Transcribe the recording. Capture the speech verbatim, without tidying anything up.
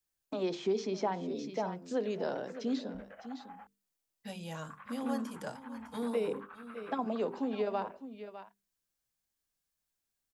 也学习一下你这样自律的精神。可以呀，没有问题的。嗯，对，那我们有空约吧。